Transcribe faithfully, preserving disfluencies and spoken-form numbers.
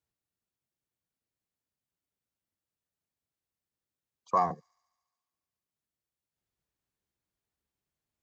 صعب.